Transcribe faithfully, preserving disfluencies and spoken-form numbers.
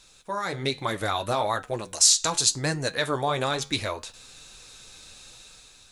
For I make my vow thou art one of the stoutest men that ever mine eyes beheld.